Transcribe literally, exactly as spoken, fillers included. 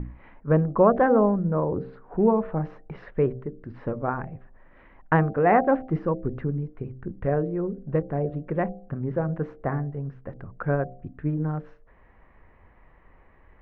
when God alone knows who of us is fated to survive. I'm glad of this opportunity to tell you that I regret the misunderstandings that occurred between us